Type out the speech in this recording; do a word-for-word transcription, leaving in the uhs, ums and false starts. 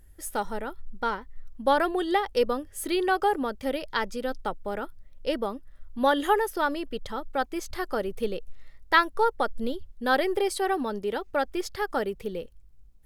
ସହର ବା ବରମୁଲ୍ଲା ଏବଂ ଶ୍ରୀନଗର ମଧ୍ୟରେ ଆଜିର ତପର ଏବଂ ମହ୍ଲଣସ୍ୱାମୀ ପୀଠ ପ୍ରତିଷ୍ଠା କରିଥିଲେ, ତାଙ୍କ ପତ୍ନୀ ନରେନ୍ଦ୍ରେଶ୍ୱର ମନ୍ଦିର ପ୍ରତିଷ୍ଠା କରିଥିଲେ ।